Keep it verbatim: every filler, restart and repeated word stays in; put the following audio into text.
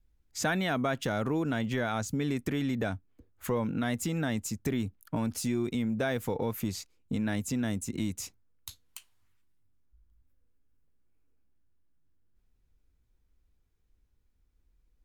Sani Abacha rule Nigeria as military leader from nineteen ninety-three until im die for office in nineteen ninety-eight.